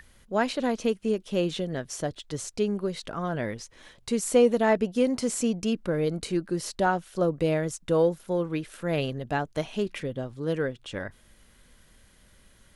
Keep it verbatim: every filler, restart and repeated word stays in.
Why should I take the occasion of such distinguished honors to say that I begin to see deeper into Gustave Flaubert's doleful refrain about the hatred of literature?